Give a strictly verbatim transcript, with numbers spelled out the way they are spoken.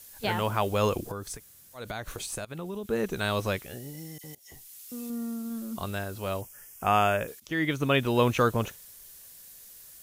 Yeah. I don't know how well it works. Like, I brought it back for seven a little bit, and I was like, eh, mm. on that as well. Uh, Kiri gives the money to the loan shark. Loan shark